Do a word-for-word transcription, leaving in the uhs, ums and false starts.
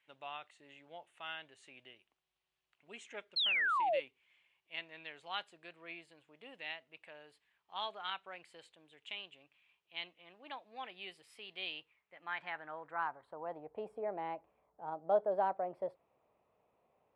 the boxes, you won't find a C D. We strip the printer of C D, and then there's lots of good reasons we do that, because all the operating systems are changing, and, and we don't want to use a C D that might have an old driver. So whether you're P C or Mac, uh, both those operating systems